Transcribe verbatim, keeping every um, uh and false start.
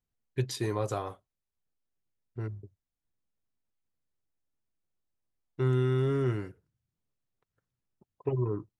그치, 맞아. 음, 음, 그러면,